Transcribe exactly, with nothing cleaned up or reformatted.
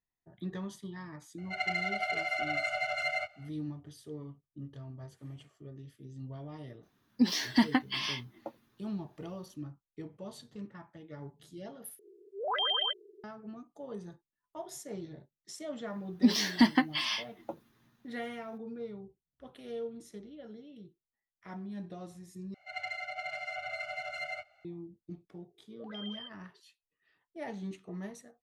Então, assim, ah, se no começo eu fiz, vi uma pessoa, então, basicamente, eu fui ali e fiz igual a ela. Ok, tudo bem. Em uma próxima, eu posso tentar pegar o que ela fez, alguma coisa. Ou seja, se eu já mudei em algum aspecto, já é algo meu, porque eu inseri ali a minha dosezinha, um pouquinho da minha arte. E a gente começa